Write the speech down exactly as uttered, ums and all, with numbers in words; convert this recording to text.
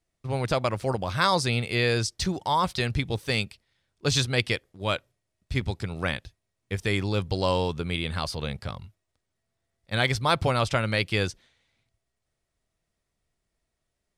when we talk about affordable housing is too often people think, let's just make it what people can rent if they live below the median household income. And I guess my point I was trying to make is